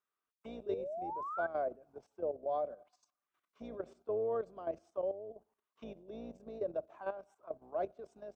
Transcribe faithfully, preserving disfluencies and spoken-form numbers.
He leads me beside the still waters. He restores my soul. He leads me in the paths of righteousness